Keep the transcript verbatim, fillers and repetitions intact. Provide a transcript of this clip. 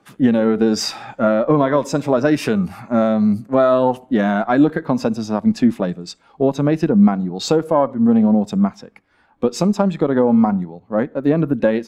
you know, there's, uh, oh my God, centralization. Um, well, yeah, I look at consensus as having two flavors, automated and manual. So far I've been running on automatic, but sometimes you've got to go on manual, right? At the end of the day, it's